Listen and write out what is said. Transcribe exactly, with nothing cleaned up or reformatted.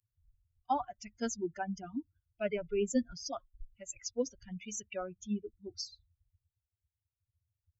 All attackers were gunned down, but their brazen assault has exposed the country's security loopholes.